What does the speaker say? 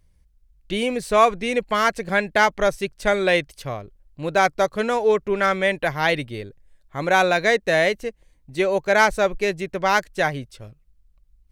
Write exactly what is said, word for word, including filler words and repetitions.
Team सब दिन पाँच घण्टा प्रशिक्षण लैत छल मुदा तखनहु ओ टूर्नामेन्ट हारि गेल। हमरा लगैत अछि जे ओकरा सबकेँ जितबाक चाही छल।